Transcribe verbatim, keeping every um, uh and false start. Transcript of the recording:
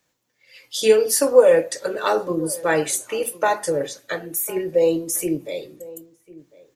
He also worked on albums by Steve Butters and Sylvain Sylvain.